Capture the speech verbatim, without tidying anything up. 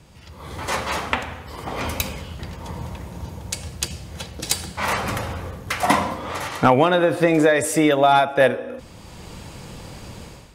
Now, one of the things I see a lot that